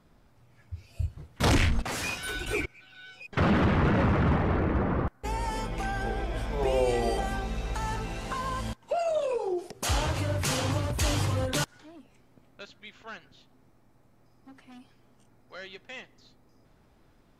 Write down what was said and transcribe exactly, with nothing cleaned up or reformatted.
Let's be friends. Okay. Where are your pants?